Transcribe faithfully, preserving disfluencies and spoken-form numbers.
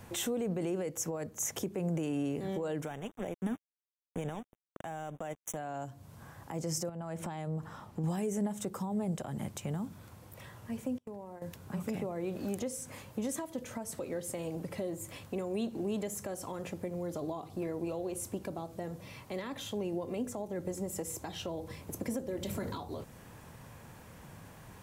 I truly believe it's what's keeping the mm. world running right now, you know, uh, but uh, I just don't know if I'm wise enough to comment on it, you know. I think you are. I okay. think you are. You, you just you just have to trust what you're saying, because you know we we discuss entrepreneurs a lot here. We always speak about them, and actually, what makes all their businesses special is because of their different outlook.